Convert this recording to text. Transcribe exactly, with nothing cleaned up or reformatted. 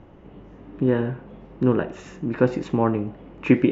ya no lights because it's morning three P_M